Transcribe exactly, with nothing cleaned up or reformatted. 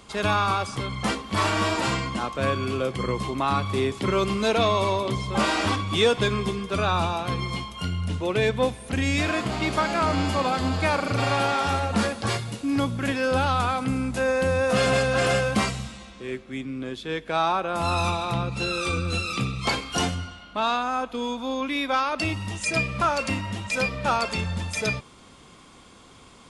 Cerasa, la pelle profumata e frondosa, io ti incontrai, volevo offrirti pagando anche a rate, no brillante, e quindi c'è carate. Ma tu volevi la pizza, la pizza, la pizza.